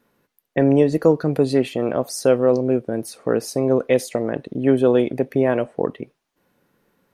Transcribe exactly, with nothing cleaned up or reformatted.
A musical composition of several movements for a single instrument, usually the pianoforte.